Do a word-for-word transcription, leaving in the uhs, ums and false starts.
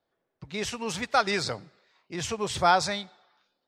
Porque isso nos vitaliza, isso nos fazem